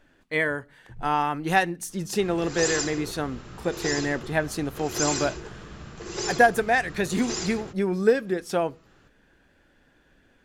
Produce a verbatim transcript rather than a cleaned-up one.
Air. Um, you hadn't you'd seen a little bit or maybe some clips here and there, but you haven't seen the full film. But that doesn't matter because you you you lived it. So